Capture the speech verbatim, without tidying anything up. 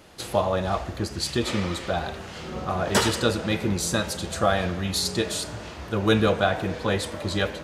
It's falling out because the stitching was bad. Uh, it just doesn't make any sense to try and re-stitch the window back in place because you have to